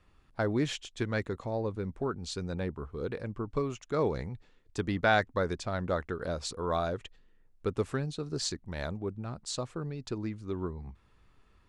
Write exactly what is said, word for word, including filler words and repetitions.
I wished to make a call of importance in the neighborhood and proposed going, to be back by the time Doctor S. arrived, but the friends of the sick man would not suffer me to leave the room.